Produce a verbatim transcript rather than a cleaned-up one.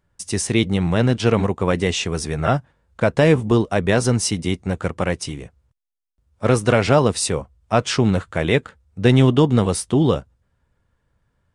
средним менеджером руководящего звена, Катаев был обязан сидеть на корпоративе. Раздражало все, от шумных коллег до неудобного стула,